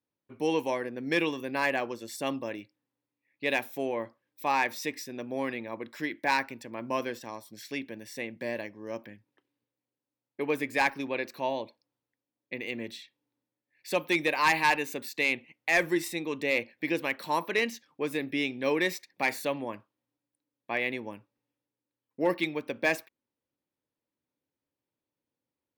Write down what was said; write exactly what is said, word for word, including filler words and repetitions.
boulevard in the middle of the night I was a somebody. Yet at four, five, six in the morning I would creep back into my mother's house and sleep in the same bed I grew up in. It was exactly what it's called. An image. Something that I had to sustain every single day because my confidence was in being noticed by someone. By anyone. Working with the best